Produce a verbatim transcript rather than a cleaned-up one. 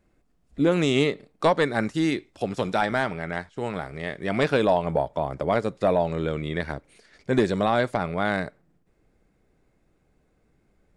เรื่องนี้ก็เป็นอันที่ผมสนใจมากเหมือนกันนะช่วงหลังเนี้ยยังไม่เคยลองกันบอกก่อนแต่ว่าจะจะลองเร็วๆนี้นะครับแล้วเดี๋ยวจะมาเล่าให้ฟังว่า